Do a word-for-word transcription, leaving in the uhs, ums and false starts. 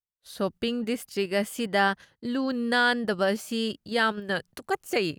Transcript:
Shopping district ꯑꯁꯤꯗ ꯂꯨ ꯅꯥꯟꯗꯕ ꯑꯁꯤ ꯌꯥꯝꯅ ꯇꯨꯀꯠꯆꯩ꯫